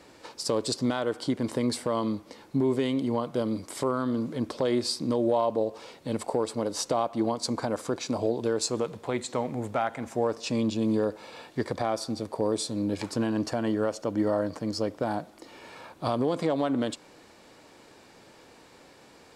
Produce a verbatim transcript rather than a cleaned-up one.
So it's just a matter of keeping things from moving. You want them firm in place, no wobble. And of course, when it's stopped, you want some kind of friction to hold it there so that the plates don't move back and forth, changing your, your capacitance, of course, and if it's an antenna, your S W R and things like that. Um, the one thing I wanted to mention